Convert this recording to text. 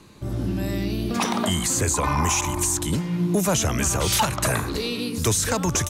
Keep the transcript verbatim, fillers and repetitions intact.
I sezon myśliwski uważamy za otwarte. Do schabu czy